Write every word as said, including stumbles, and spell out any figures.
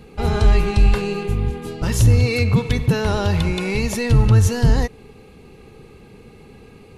असे गुपित आहे जे उमजा